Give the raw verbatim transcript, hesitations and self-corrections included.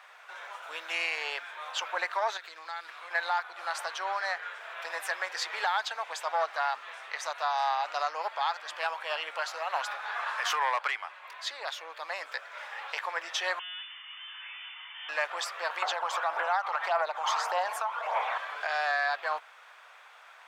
Quindi sono quelle cose che in un anno, nell'arco di una stagione tendenzialmente si bilanciano, questa volta è stata dalla loro parte, speriamo che arrivi presto dalla nostra. È solo la prima? Sì, assolutamente, e come dicevo, per vincere questo campionato la chiave è la consistenza, eh, abbiamo